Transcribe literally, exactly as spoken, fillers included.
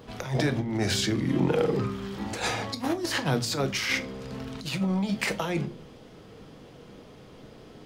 I did miss you, you know. You always had such unique ideas.